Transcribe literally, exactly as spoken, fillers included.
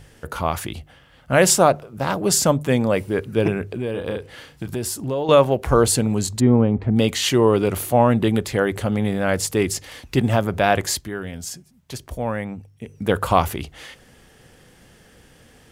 or coffee. And I just thought that was something like that that, it, that, it, that this low-level person was doing to make sure that a foreign dignitary coming to the United States didn't have a bad experience just pouring their coffee.